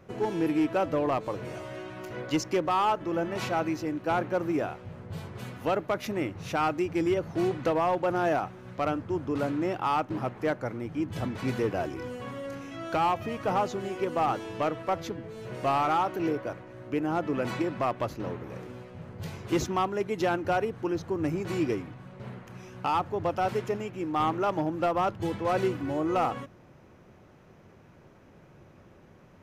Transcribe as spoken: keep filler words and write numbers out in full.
को मिर्गी का दौड़ा पड़ गया, जिसके बाद दुल्हन ने शादी से इनकार कर दिया। वर पक्ष ने शादी के लिए खूब दबाव बनाया, परंतु दुल्हन ने आत्महत्या करने की धमकी दे डाली। काफी कहासुनी के बाद वर पक्ष बारात लेकर बिना दुल्हन के वापस लौट गए। इस मामले की जानकारी पुलिस को नहीं दी गई। आपको बताते चले कि मामला मोहम्मदाबाद कोतवाली मोहल्ला